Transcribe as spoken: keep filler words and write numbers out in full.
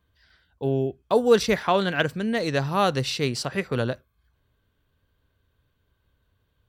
وأول شيء حاولنا نعرف منه إذا هذا الشيء صحيح ولا لا.